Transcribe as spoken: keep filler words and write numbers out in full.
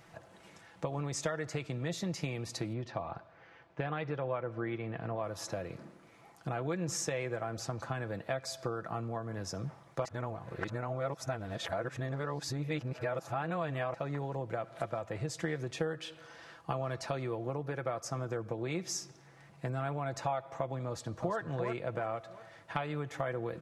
But when we started taking mission teams to Utah, then I did a lot of reading and a lot of study. And I wouldn't say that I'm some kind of an expert on Mormonism, but you know, I know I'll tell you a little bit about the history of the church. I want to tell you a little bit about some of their beliefs, and then I want to talk, probably most importantly, about how you would try to witness